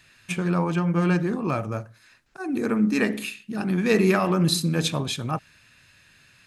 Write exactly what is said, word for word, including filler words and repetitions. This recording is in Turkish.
şöyle hocam böyle diyorlar da ben diyorum direkt yani veriyi alın üstünde çalışın.